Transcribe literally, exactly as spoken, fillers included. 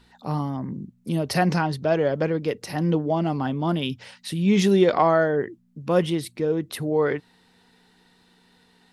um, you know, ten times better. I better get ten to one on my money. So usually our budgets go toward